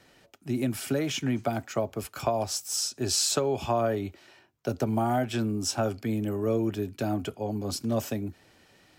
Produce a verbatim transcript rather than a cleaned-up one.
the inflationary backdrop of costs is so high that the margins have been eroded down to almost nothing.